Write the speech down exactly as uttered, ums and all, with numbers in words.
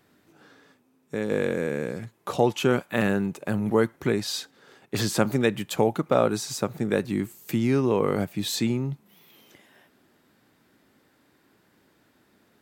uh, culture and and workplace? Is it something that you talk about? Is it something that you feel, or have you seen?